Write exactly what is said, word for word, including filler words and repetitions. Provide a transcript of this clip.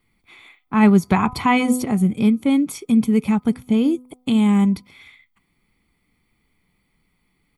I was baptized as an infant into the Catholic faith, and